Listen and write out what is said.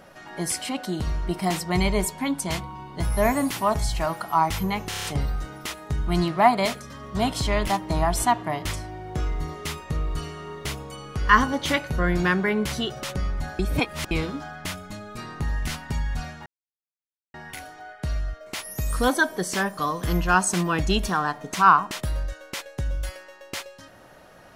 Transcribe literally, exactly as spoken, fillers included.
is tricky because when it is printed, the third and fourth stroke are connected. When you write it, make sure that they are separate. I have a trick for remembering key. Thank you. Close up the circle and draw some more detail at the top.